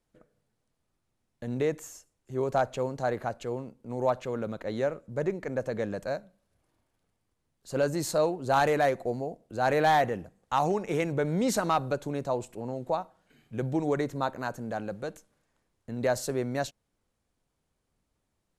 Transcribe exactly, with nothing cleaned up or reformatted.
እንዴት ህይወታቸውን ታሪካቸውን ኑሯቸውን ለመቀየር በድንቅ እንደተገለጠ ስለዚህ ሰው ዛሬ ላይ ቆሞ ዛሬ ላይ አይደለም አሁን ይሄን በሚሰማበት ሁኔታ ውስጥ ሆኖ እንኳን ልቡን ወዴት ማቅናት እንዳለበት እንዲያስብ የሚያስ